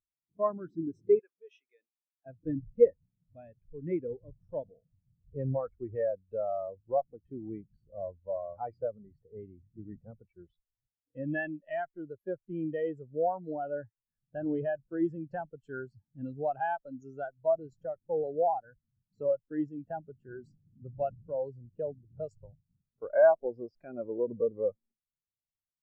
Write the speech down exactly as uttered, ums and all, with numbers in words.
Farmers in the state of Michigan have been hit by a tornado of trouble. In March, we had uh, roughly two weeks of uh, high seventies to eighty degree temperatures. And then after the fifteen days of warm weather, then we had freezing temperatures. And as what happens is that butt is chock full of water. So at freezing temperatures, the butt froze and killed the pistil. For apples, it's kind of a little bit of a